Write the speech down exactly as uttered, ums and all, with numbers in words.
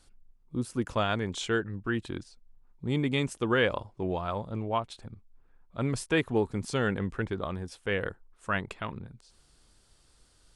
loosely clad in shirt and breeches, leaned against the rail the while and watched him, unmistakable concern imprinted on his fair, frank countenance.